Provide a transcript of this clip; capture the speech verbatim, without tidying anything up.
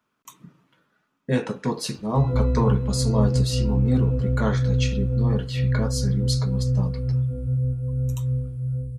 Это тот сигнал, который посылается всему миру при каждой очередной ратификации Римского статута.